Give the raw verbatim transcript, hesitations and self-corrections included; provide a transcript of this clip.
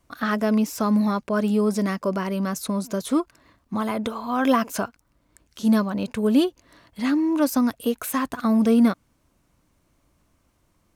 आगामी समूह परियोजनाको बारेमा सोच्दछु मलाई डर लाग्छ किनभने टोली राम्रोसँग एकसाथ आउँदैन।